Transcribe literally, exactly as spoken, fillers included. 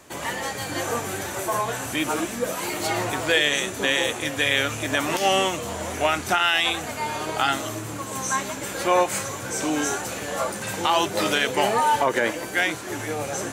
If the, the, in the in the moon one time and soft to out to the bone. Okay. Okay.